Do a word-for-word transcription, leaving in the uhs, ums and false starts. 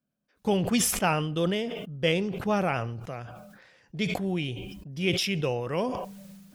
conquistandone ben quaranta, di cui dieci d'oro,